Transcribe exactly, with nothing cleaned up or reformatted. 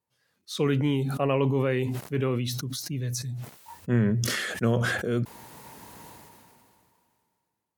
solidní analogový videovýstup z té věci. Hmm. No,